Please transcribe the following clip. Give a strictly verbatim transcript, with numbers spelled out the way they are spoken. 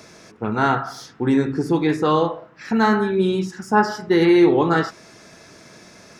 그러나 우리는 그 속에서 하나님이 사사시대에 원하시는